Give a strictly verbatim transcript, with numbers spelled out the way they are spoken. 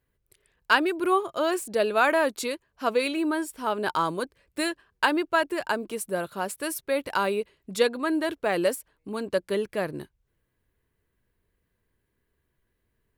امہِ برٛونٛہہ ٲس ڈیلواڑہ چہِ حویلی منٛز تھاونہٕ آمُت تہٕ امہِ پتہٕ امہِ کِس درخاستَس پٮ۪ٹھ آیہِ جگمندر پیلس منتقٕل کرنہٕ۔